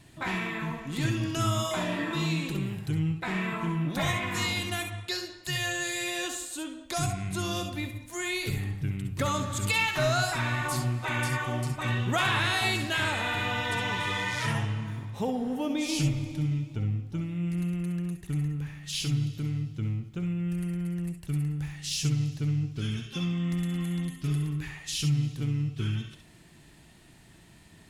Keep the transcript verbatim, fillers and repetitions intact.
You know me. One thing I can tell you is I got to be free. Come together right now over me.